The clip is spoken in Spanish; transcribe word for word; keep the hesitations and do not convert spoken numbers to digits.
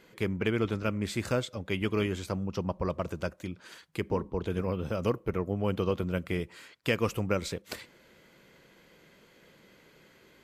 que en breve lo tendrán mis hijas, aunque yo creo que ellos están mucho más por la parte táctil que por, por tener un ordenador, pero en algún momento dado tendrán que, que acostumbrarse.